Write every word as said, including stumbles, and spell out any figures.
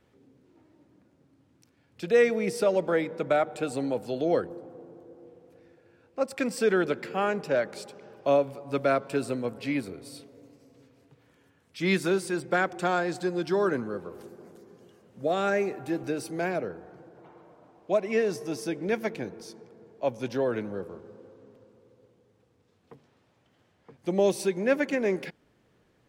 Today we celebrate the baptism of the Lord. Let's consider the context of the baptism of Jesus. Jesus is baptized in the Jordan River. Why did this matter? What is the significance of the Jordan River? The most significant encounter